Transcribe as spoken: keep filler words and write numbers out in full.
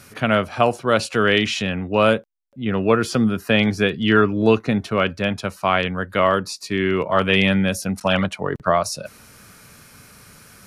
kind of health restoration, what, you know, what are some of the things that you're looking to identify in regards to, are they in this inflammatory process?